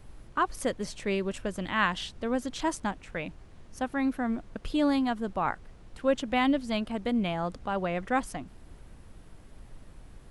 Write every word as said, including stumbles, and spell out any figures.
Opposite this tree, which was an ash, there was a chestnut tree, suffering from a peeling of the bark, to which a band of zinc had been nailed by way of dressing.